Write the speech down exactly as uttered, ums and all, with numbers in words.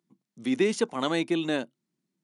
വിദേശ പണമയക്കലിന്